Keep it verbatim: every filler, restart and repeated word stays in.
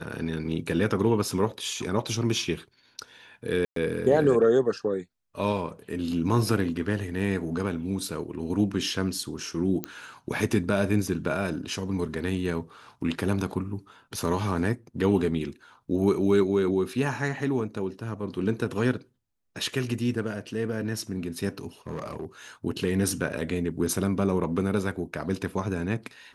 يعني يعني كان ليا تجربه، بس ما رحتش، يعني رحت شرم الشيخ. يعني اه قريبة شوية. آه، المنظر، الجبال هناك وجبل موسى والغروب الشمس والشروق، وحته بقى تنزل بقى الشعب المرجانيه و- والكلام ده كله. بصراحه هناك جو جميل. و- و- و- وفيها حاجه حلوه انت قلتها برضو، اللي انت تغير اشكال جديده بقى، تلاقي بقى ناس من جنسيات اخرى بقى و- وتلاقي ناس بقى اجانب. ويا سلام بقى لو ربنا رزقك واتكعبلت في واحده هناك،